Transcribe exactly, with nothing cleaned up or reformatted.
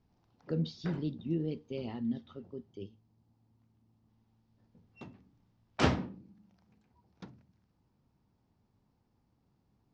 Comme si les dieux étaient à notre côté.